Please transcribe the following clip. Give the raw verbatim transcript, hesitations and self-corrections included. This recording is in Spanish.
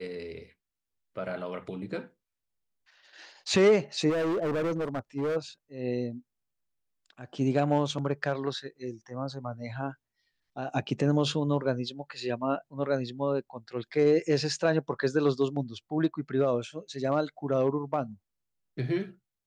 eh, para la obra pública? Sí, sí, hay, hay varias normativas. Eh, aquí, digamos, hombre, Carlos, e- el tema se maneja. a- Aquí tenemos un organismo que se llama un organismo de control que es extraño porque es de los dos mundos, público y privado. Eso se llama el curador urbano. Ujú.